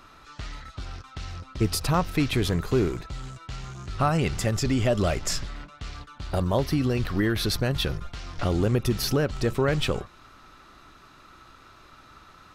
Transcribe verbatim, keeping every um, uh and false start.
Its top features include high-intensity headlights, a multi-link rear suspension, a limited slip differential,